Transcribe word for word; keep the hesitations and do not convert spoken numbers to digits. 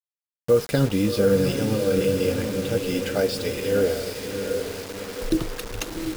Both counties are in the Illinois, Indiana, Kentucky tri-state area.